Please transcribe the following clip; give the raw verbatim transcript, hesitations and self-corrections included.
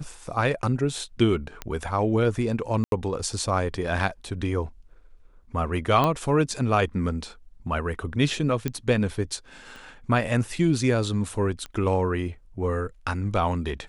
I understood with how worthy and honorable a society I had to deal. My regard for its enlightenment, my recognition of its benefits, my enthusiasm for its glory were unbounded.